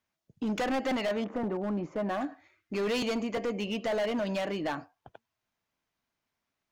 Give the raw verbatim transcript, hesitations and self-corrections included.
Interneten erabiltzen dugun izena geure identitate digitalaren oinarri da.